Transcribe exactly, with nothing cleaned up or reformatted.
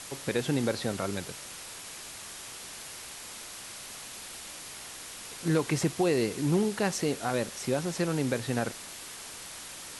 pero es una inversión realmente. Lo que se puede, nunca se... A ver, si vas a hacer una inversión arriba